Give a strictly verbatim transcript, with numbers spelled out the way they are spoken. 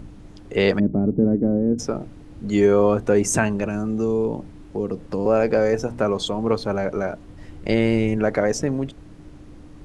eh, me parte la cabeza, yo estoy sangrando por toda la cabeza hasta los hombros, o sea, la, la- en la cabeza hay mucho